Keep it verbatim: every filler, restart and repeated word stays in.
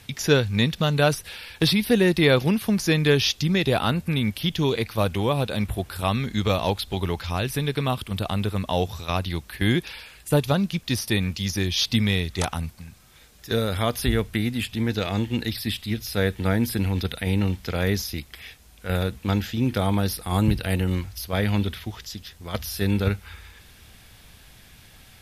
Xer nennt man das. Schiefele, der Rundfunksender Stimme der Anden in Quito, Ecuador, hat ein Programm über Augsburger Lokalsender gemacht, unter anderem auch Radio Kö. Seit wann gibt es denn diese Stimme der Anden? Der H C J B, die Stimme der Anden, existiert seit neunzehnhunderteinunddreißig. Äh, man fing damals an mit einem zweihundertfünfzig Watt Sender.